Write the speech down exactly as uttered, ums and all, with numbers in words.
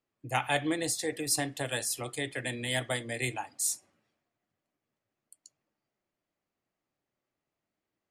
The administrative center is located in nearby Merrylands.